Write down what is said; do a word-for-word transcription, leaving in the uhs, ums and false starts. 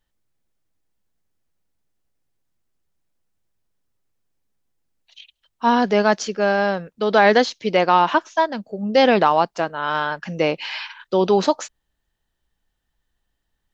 아, 내가 지금, 너도 알다시피 내가 학사는 공대를 나왔잖아. 근데 너도 석